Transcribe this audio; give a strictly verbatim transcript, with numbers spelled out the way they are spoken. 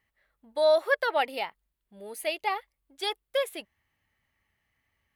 ବହୁତ ବଢ଼ିଆ! ମୁଁ ସେଇଟା ଯେତେ ଶୀଘ୍ର